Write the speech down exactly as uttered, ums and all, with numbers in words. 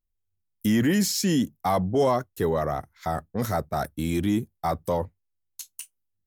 iri isii abụọ kewara ha nhata iri atọ.